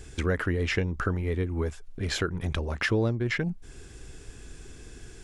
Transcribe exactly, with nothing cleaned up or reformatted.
Is recreation permeated with a certain intellectual ambition?